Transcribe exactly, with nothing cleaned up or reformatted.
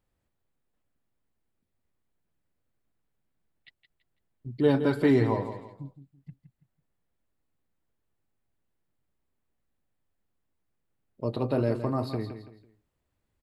Un cliente fijo. Otro teléfono así.